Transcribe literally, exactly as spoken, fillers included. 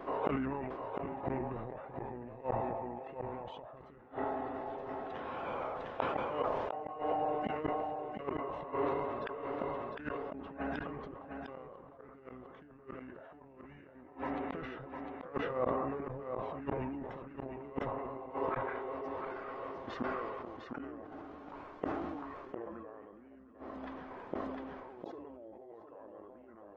الإمام المنبه رحمه الله وغفر له صحته